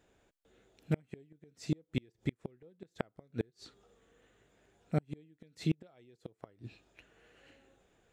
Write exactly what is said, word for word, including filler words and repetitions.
Now here you can see a P S P folder. Just tap on this. Now here you can see the I S O file.